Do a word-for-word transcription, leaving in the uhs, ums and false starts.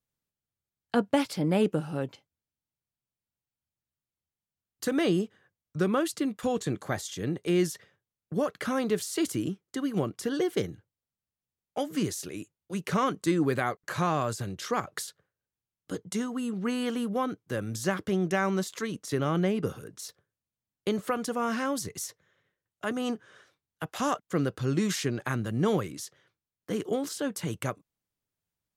A better neighbourhood. To me, the most important question is, what kind of city do we want to live in? Obviously, we can't do without cars and trucks. But do we really want them zapping down the streets in our neighbourhoods? In front of our houses? I mean, apart from the pollution and the noise, they also take up